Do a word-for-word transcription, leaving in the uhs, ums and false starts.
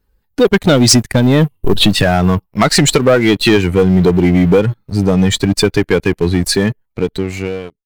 To je pekná vizitka, nie? Určite áno. Maxim Štrbák je tiež veľmi dobrý výber z danej štyridsiatej piatej pozície, pretože